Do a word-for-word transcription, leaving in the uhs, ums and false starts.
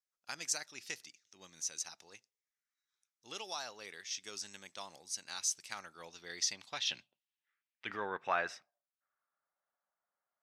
I'm exactly fifty, the woman says happily. A little while later, she goes into McDonald's and asks the counter girl the very same question. The girl replies,